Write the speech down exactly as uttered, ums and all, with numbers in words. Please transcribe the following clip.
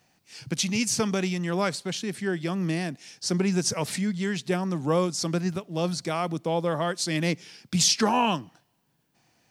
But you need somebody in your life, especially if you're a young man, somebody that's a few years down the road, somebody that loves God with all their heart, saying, hey, be strong.